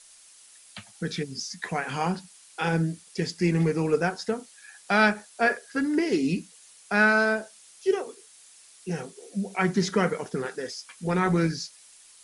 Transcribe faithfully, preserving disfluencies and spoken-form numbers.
which is quite hard. Um, just dealing with all of that stuff. Uh, uh, for me, uh, you know, you know, I describe it often like this. When I was